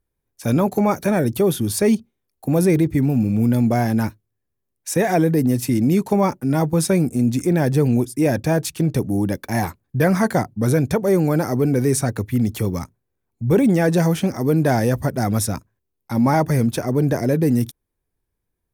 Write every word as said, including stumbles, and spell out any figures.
sannan kuma tana da kyau sosai kuma zai rufe min mummunan bayana. Sai aladen ya ce, ni kuma na fi son in ji ina jan wutsiyata cikin taɓo da ƙaya, don haka ba zan taɓa yin wani abin da zai sa ka fi ni kyau ba. Birin ya ji haushin abin da ya faɗa masa, amma ya fahimci abin da aladen yake